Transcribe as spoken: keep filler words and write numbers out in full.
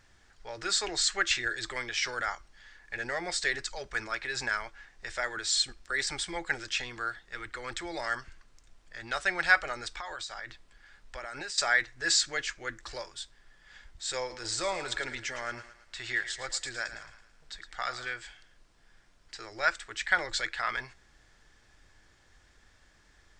Well, this little switch here is going to short out. In a normal state, it's open like it is now. If I were to spray some smoke into the chamber, it would go into alarm, and nothing would happen on this power side. But on this side, this switch would close. So the zone is going to be drawn to here. So let's do that now. We'll take positive to the left, which kind of looks like common.